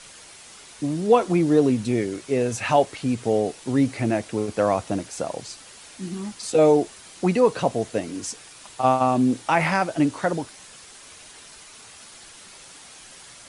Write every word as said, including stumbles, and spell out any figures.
what we really do is help people reconnect with their authentic selves. Mm-hmm. So we do a couple things. Um, I have an incredible